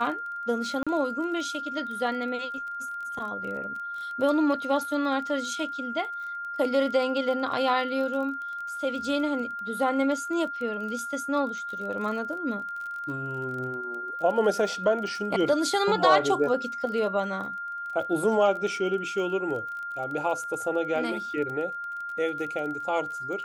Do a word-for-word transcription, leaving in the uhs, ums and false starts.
danışanıma uygun bir şekilde düzenlemeyi sağlıyorum. Ve onun motivasyonunu artırıcı şekilde kalori dengelerini ayarlıyorum. Seveceğini hani düzenlemesini yapıyorum. Listesini oluşturuyorum. Anladın mı? Hmm. Ama mesela ben de şunu Ya diyorum. danışanıma Uzun daha çok vadede, vakit kalıyor bana. ha, uzun vadede şöyle bir şey olur mu? Yani bir hasta sana Ne? gelmek yerine evde kendi tartılır.